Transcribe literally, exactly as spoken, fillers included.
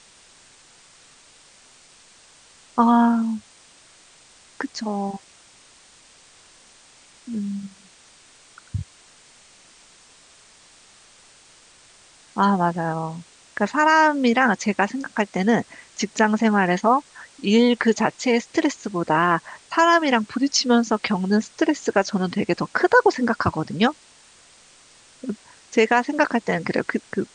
아. 그쵸. 음. 아 맞아요. 그러니까 사람이랑 제가 생각할 때는 직장 생활에서 일 그 자체의 스트레스보다 사람이랑 부딪히면서 겪는 스트레스가 저는 되게 더 크다고 생각하거든요. 음 제가 생각할 때는 그래요. 그 그